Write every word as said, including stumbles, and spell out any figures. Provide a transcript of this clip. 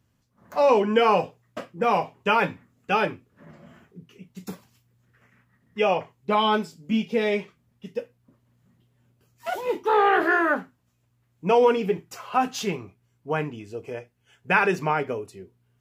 Oh no, no, done, done. Get the, yo, Don's, B K, get the fuck out of here. No one even touching Wendy's, okay? That is my go-to.